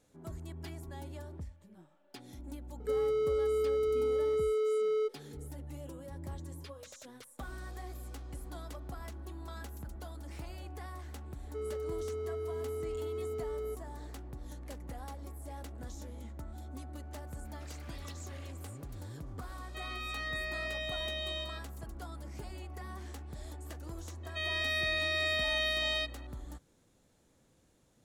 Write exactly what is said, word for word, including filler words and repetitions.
Бог не признает, но не пугает, было сотни раз. Все, заберу я каждый свой шанс. Падать и снова подниматься, тонны хейта заглушит овации и не сдаться. Когда летят ножи, не пытаться, значит не жить. Падать и снова подниматься, тонны хейта заглушит овации и не сдаться.